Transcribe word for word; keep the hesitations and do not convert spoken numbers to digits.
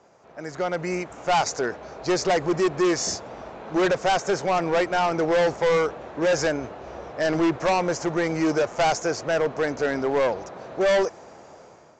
And it's going to be faster, just like we did this. We're the fastest one right now in the world for resin, and we promise to bring you the fastest metal printer in the world. Well,